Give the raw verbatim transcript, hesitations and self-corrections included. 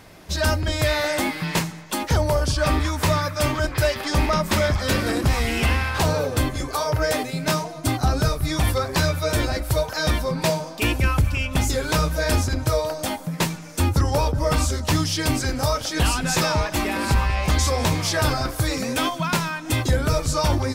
Shout me in and worship you, Father, and thank you, my friend. Oh, you already know I love you forever, like forevermore. King of kings, your love has endured through all persecutions and hardships and sorrows. So whom shall I fear? No one. Your love's always